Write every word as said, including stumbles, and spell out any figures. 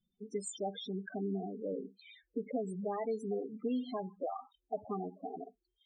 destruction coming our way, because that is what we have brought upon our planet.